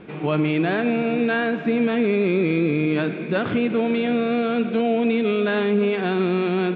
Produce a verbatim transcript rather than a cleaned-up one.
ومن الناس من يتخذ من دون الله أندادا